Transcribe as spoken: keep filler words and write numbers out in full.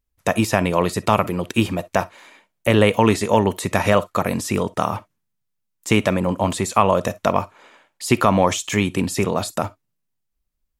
että isäni olisi tarvinnut ihmettä, ellei olisi ollut sitä helkkarin siltaa. Siitä minun on siis aloitettava Sycamore Streetin sillasta.